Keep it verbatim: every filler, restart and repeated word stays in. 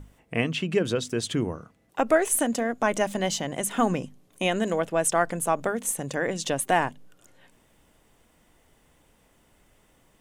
And she gives us this tour. A birth center, by definition, is homey, and the Northwest Arkansas Birth Center is just that.